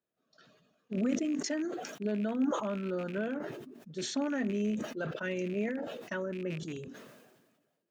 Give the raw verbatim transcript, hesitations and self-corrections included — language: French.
Whittington le nomme en l'honneur de son ami le pionnier Allen McGee.